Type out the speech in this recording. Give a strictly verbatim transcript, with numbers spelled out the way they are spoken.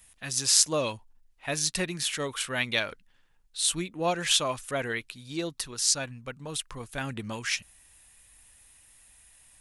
as his slow, hesitating strokes rang out, Sweetwater saw Frederick yield to a sudden but most profound emotion.